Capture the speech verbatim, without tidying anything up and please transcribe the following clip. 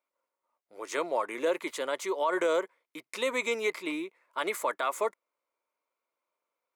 म्हज्या modular किचनाची order इतले बेगीन येतली आनी फटाफट